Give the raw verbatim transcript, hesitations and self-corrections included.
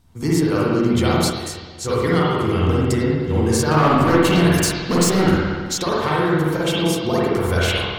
Visit other leading job sites. So if you're not looking on LinkedIn, you'll miss out on great candidates like Sandra. Start hiring professionals like a professional.